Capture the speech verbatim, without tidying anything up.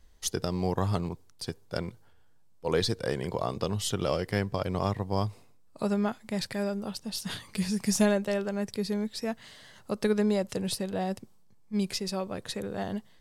osti tämän murhan, mutta sitten poliisit ei niinku antanut sille oikein painoarvoa. Ota mä keskeytän taas tässä. Kyselen teiltä näitä kysymyksiä. Oletteko te miettinyt silleen, että miksi se on vaikka silleen